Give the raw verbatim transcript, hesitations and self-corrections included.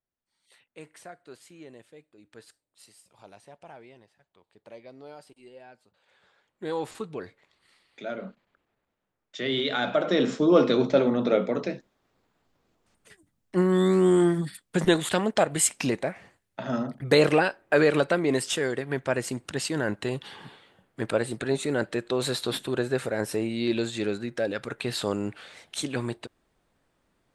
Exacto, sí, en efecto. Y pues sí, ojalá sea para bien, exacto. Que traigan nuevas ideas, nuevo fútbol. Claro. Che, y aparte del fútbol, ¿te gusta algún otro deporte? Mm, pues me gusta montar bicicleta. Ajá. Verla, verla también es chévere, me parece impresionante. Me parece impresionante todos estos tours de Francia y los Giros de Italia porque son kilómetros